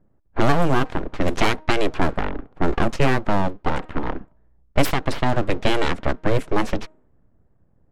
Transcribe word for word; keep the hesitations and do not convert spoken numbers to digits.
Hello and welcome to the Jack Benny program from L T R gold dot com. This episode will begin after a brief message.